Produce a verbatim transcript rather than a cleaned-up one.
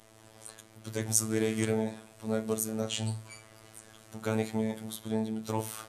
Опитахме се да реагираме по най-бързия начин. Поканихме господин Димитров